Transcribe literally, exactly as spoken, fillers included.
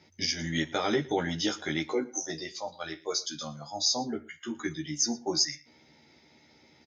Je lui ai parlé pour lui dire que l'école pouvait défendre les postes dans leur ensemble plutôt que de les opposer.